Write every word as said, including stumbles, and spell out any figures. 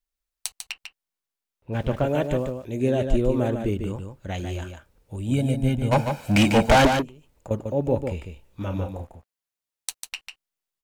Ng'ato ka ng'ato nigi ratiro mar bedo raia. Oyiene bedo gi opande kod oboke mamoko.